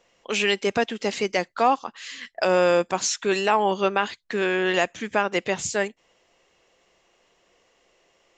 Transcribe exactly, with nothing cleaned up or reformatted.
Je n'étais pas tout à fait d'accord euh, parce que là, on remarque que la plupart des personnes